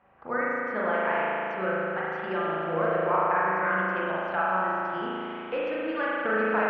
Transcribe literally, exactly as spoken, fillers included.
backwards to like I to a, a tee on the floor, like walk backwards around a table and stop on this tee. It took me like thirty-five